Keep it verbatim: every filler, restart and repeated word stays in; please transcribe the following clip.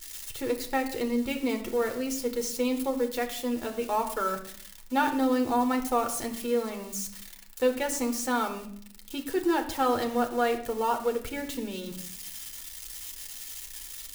to expect an indignant or at least a disdainful rejection of the offer, not knowing all my thoughts and feelings, though guessing some, he could not tell in what light the lot would appear to me.